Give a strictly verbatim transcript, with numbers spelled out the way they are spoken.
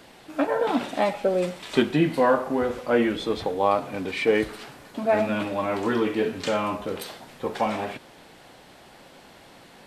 I don't know, actually. To debark with, I use this a lot and to shape. Okay. And then when I really get down to, to final